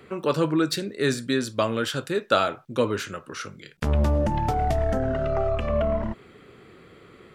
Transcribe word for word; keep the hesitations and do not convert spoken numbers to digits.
কথা বলেছেন এসবিএস বাংলার সাথে তার গবেষণা প্রসঙ্গে।